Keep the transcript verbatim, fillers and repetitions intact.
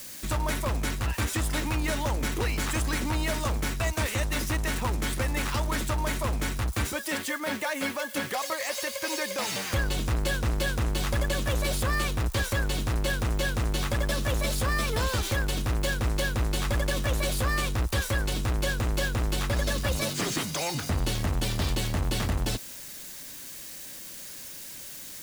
On my phone, just leave me alone. Please, just leave me alone. Then I had to sit at home, spending hours on my phone. But this German guy, he wants to gobber at the Thunderdome. Dog.